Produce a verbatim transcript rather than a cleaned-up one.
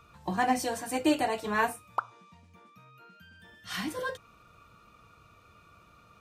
お話をさせていただきます。ハイドロ